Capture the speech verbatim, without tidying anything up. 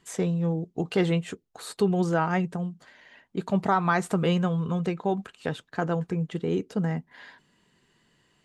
sem o, o que a gente costuma usar, então, e comprar mais também não, não tem como, porque acho que cada um tem direito, né?